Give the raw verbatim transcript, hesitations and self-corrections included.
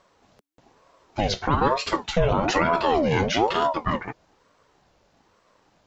These products took too long to read all the engine capability.